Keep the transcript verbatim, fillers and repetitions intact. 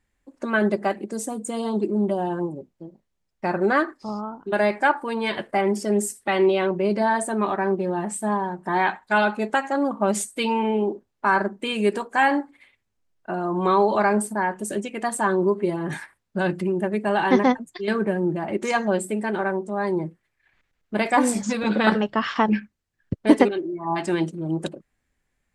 teman dekat itu saja yang diundang gitu. Karena Oh, mereka punya attention span yang beda sama orang dewasa. Kayak kalau kita kan hosting party gitu kan, eh, mau orang seratus aja kita sanggup ya loading. Tapi kalau anak kan dia udah enggak. Itu yang hosting kan orang tuanya. Mereka iya, seperti pernikahan. ya cuman ya cuman cuman